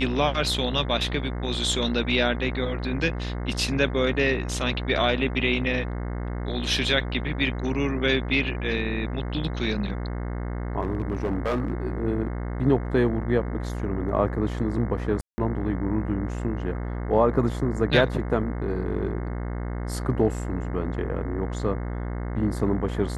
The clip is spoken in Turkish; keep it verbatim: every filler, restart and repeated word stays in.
yıllar sonra başka bir pozisyonda bir yerde gördüğünde içinde böyle sanki bir aile bireyine oluşacak gibi bir gurur ve bir e, mutluluk uyanıyor. Anladım hocam. Ben e, bir noktaya vurgu yapmak istiyorum. Yani arkadaşınızın başarısından dolayı gurur duymuşsunuz ya. O arkadaşınızla gerçekten e, sıkı dostsunuz bence yani. Yoksa bir insanın başarısı